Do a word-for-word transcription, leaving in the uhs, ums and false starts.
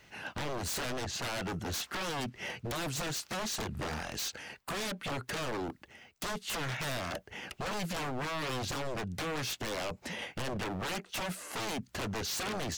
on the sunny side of the street gives us this advice. Grab your coat, get your hat, leave your worries on the doorstep, and direct your feet to the sunny